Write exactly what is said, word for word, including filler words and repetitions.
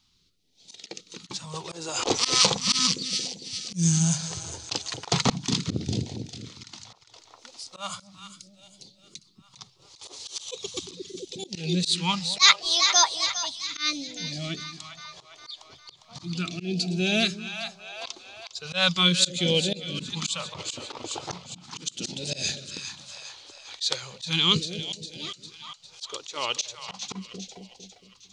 Schau mal, wo ist er? Ja. Ist da? And this one. That you got your big hand. Right. Put that one into there. So they're both secured in. Push that, push that, push that. Just under there. So turn it on. Turn it on. Turn it on. It's got charge.